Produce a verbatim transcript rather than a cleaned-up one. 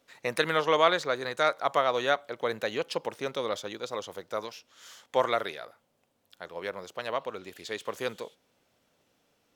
En términos globales, la Generalitat ha pagado ya el cuarenta y ocho por ciento de las ayudas a los afectados por la riada. El Gobierno de España va por el dieciséis por ciento.